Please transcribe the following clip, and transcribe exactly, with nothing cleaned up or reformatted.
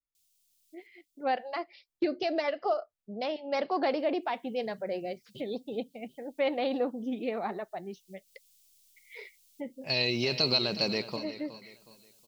वरना क्योंकि मेरे को, नहीं मेरे को घड़ी घड़ी पार्टी देना पड़ेगा इसके लिए। मैं नहीं लूंगी ये वाला पनिशमेंट। ए, ये तो गलत है देखो।